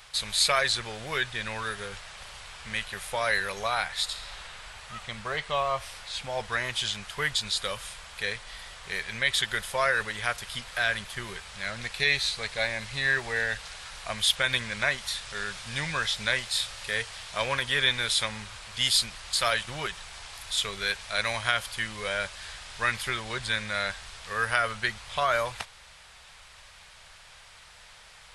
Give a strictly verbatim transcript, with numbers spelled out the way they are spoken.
some sizable wood in order to make your fire last. You can break off small branches and twigs and stuff, okay? It, it makes a good fire, but you have to keep adding to it. Now in the case like I am here where I'm spending the night, or numerous nights, okay, I want to get into some decent sized wood so that I don't have to uh, run through the woods and uh, or have a big pile